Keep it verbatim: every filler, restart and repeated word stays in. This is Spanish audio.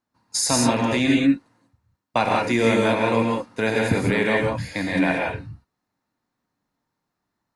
San Martín, partido de Merlo, tres de febrero, General.